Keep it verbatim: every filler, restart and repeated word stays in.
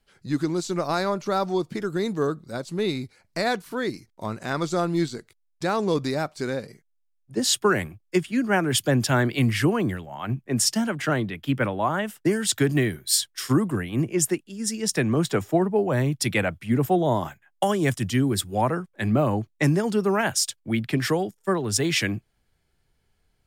You can listen to Eye on Travel with Peter Greenberg, that's me, ad-free on Amazon Music. Download the app today. This spring, if you'd rather spend time enjoying your lawn instead of trying to keep it alive, there's good news. TruGreen is the easiest and most affordable way to get a beautiful lawn. All you have to do is water and mow, and they'll do the rest. Weed control, fertilization.